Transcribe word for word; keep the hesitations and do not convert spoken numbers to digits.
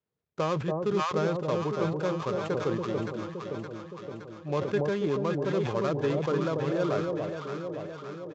ତା ଭିତରୁ ପ୍ରାୟ ସବୁ ଟଙ୍କା ଖର୍ଚ୍ଚ କରିଦେଇଛି। ମତେ କାହିଁ ଏ ମାସରେ ଭଡ଼ା ଦେଇପାରିଲା ଭଳିଆ ଲାଗୁନି।